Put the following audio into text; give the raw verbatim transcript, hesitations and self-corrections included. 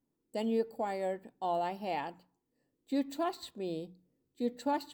Then you acquired all I had. Do you trust me? Do you trust